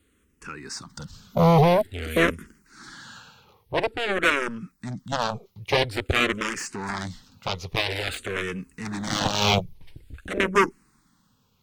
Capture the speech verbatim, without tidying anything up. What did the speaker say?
tell you something. Uh-huh. Yeah, yeah. What about, um, you know, drugs are part of my story, drugs are part of your story, and, and uh, I mean, we're,